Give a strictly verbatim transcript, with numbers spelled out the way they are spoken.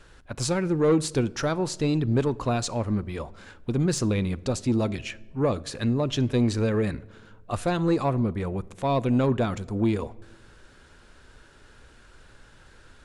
At the side of the road stood a travel-stained middle-class automobile, with a miscellany of dusty luggage, rugs, and luncheon things therein. A family automobile with the father no doubt at the wheel.